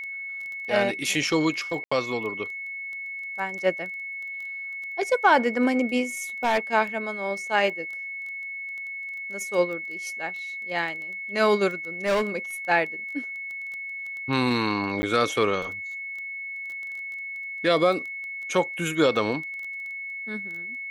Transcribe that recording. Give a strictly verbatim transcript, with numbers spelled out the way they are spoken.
Yani Evet, işin evet, şovu çok fazla olurdu. bence de. Acaba dedim hani biz süper kahraman olsaydık nasıl olurdu işler? Yani ne olurdun, ne olmak isterdin? Hmm, güzel soru. Ya ben çok düz bir adamım. Hı hı.